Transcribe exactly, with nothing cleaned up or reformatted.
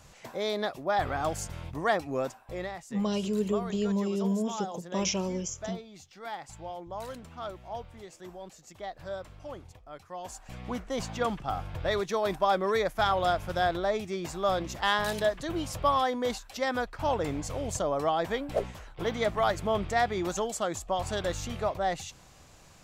In where else? Brentwood in Essex. Мою любимую музыку, пожалуйста. Dress, while Lauren Pope obviously wanted to get her point across with this jumper. They were joined by Maria Fowler for their ladies' lunch, and uh, do we spy Miss Gemma Collins also arriving? Lydia Bright's mum Debbie was also spotted as she got their sh